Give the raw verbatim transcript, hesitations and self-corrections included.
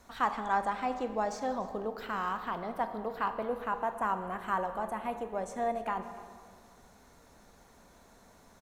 ค่ะทางเราจะให้กิฟต์วอเชอร์ของคุณลูกค้าค่ะเนื่องจากคุณลูกค้าเป็นลูกค้าประจำนะคะแล้วก็จะให้กิฟต์วอเชอร์ในการ